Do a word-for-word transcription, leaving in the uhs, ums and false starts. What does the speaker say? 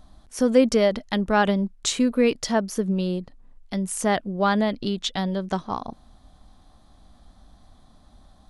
So they did, and brought in two great tubs of mead, and set one at each end of the hall.